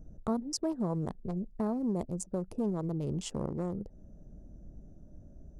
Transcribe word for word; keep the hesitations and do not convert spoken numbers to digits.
On his way home that night, Alan met Isabel King on the main shore road.